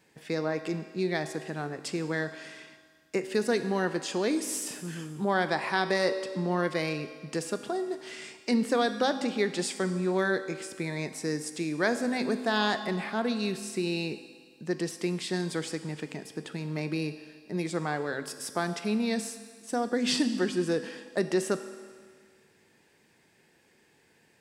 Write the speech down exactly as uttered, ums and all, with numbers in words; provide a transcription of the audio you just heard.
I feel like, and you guys have hit on it too, where it feels like more of a choice, mm-hmm. more of a habit, more of a discipline. And so I'd love to hear just from your experiences, do you resonate with that? And how do you see the distinctions or significance between maybe, and these are my words, spontaneous celebration versus a, a discipline?